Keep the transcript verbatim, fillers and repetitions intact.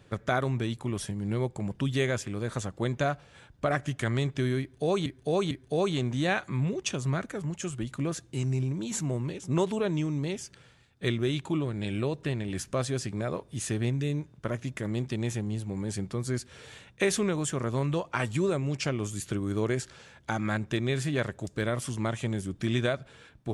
contratar un vehículo seminuevo como tú llegas y lo dejas a cuenta, prácticamente hoy, hoy, hoy, hoy en día muchas marcas, muchos vehículos en el mismo mes, no dura ni un mes el vehículo en el lote, en el espacio asignado y se venden prácticamente en ese mismo mes. Entonces es un negocio redondo, ayuda mucho a los distribuidores a mantenerse y a recuperar sus márgenes de utilidad.